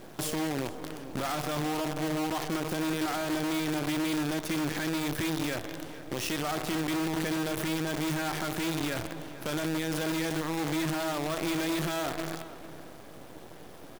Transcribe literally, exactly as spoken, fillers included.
رسوله بعثه ربه رحمة للعالمين بملة حنيفية وشرعة بالمكلفين بها حفية، فلم يزل يدعو بها وإليها